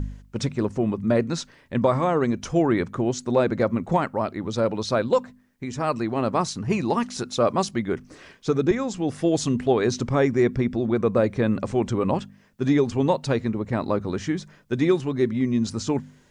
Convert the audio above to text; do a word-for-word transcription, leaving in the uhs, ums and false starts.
particular form of madness. And by hiring a Tory, of course, the Labor government quite rightly was able to say, look, he's hardly one of us and he likes it, so it must be good. So the deals will force employers to pay their people whether they can afford to or not. The deals will not take into account local issues. The deals will give unions the sort